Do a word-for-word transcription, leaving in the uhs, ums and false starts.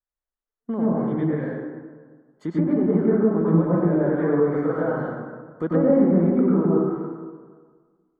Ну, не беда. Теперь я тихо, внимательно оглядываю Шазана, пытаясь найти глаз.